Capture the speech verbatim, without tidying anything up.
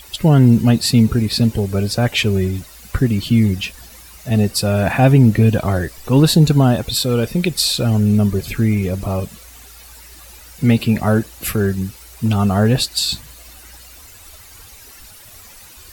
This one might seem pretty simple, but it's actually pretty huge, and it's uh, having good art. Go listen to my episode, I think it's um, number three, about making art for non-artists.